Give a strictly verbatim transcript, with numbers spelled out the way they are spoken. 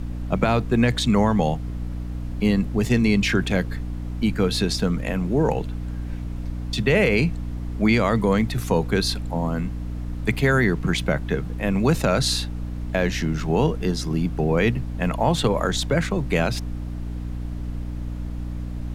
about the next normal in within the InsurTech ecosystem and world. Today, we are going to focus on the carrier perspective. And with us, as usual, is Lee Boyd, and also our special guest,